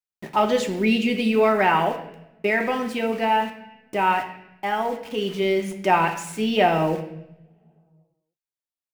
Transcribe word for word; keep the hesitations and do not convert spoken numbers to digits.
I'll just read you the U R L, barebones yoga dot l pages dot co